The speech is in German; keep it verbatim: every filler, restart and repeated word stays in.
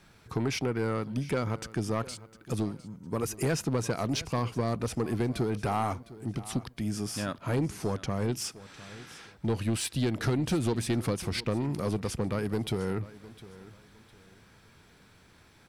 Commissioner der Liga hat gesagt, also war das Erste, was er ansprach, war, dass man eventuell da in Bezug dieses ja. Heimvorteils noch justieren könnte, so habe ich es jedenfalls verstanden, also dass man da eventuell